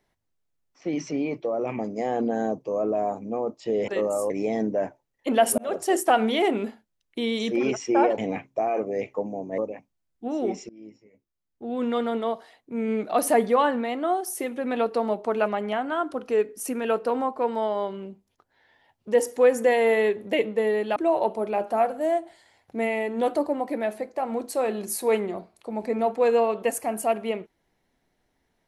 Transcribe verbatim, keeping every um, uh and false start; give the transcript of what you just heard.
Sí, sí, todas las mañanas, todas las noches, toda Pues, merienda. en las Claro, noches también. Y, y por sí, las sí, tardes. en las tardes, como mejor. Sí, Uh, sí, sí. uh, no, no, no. Mm, o sea, yo al menos siempre me lo tomo por la mañana porque si me lo tomo como mm, después de, de, de la o por la tarde, me noto como que me afecta mucho el sueño, como que no puedo descansar bien.